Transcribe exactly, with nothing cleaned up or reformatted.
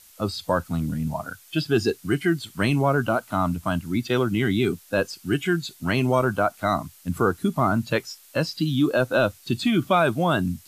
of sparkling rainwater. Just visit richards rainwater dot com to find a retailer near you. That's richards rainwater dot com. And for a coupon, text S T U F F to two five one